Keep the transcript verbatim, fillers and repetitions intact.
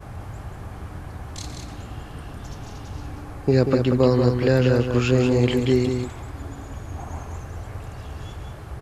Я погибал на пляже окружения людей.